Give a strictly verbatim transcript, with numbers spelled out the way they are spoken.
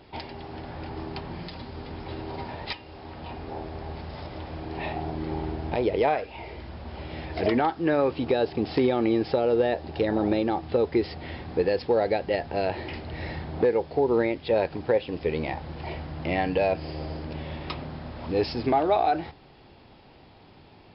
Ay, ay, ay. I do not know if you guys can see on the inside of that. The camera may not focus, but that's where I got that uh, little quarter inch uh, compression fitting at. And uh, this is my rod.